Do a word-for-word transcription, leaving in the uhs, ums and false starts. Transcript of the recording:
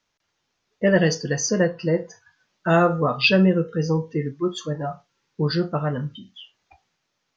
Elle reste la seule athlète à avoir jamais représenté le Botswana aux Jeux paralympiques.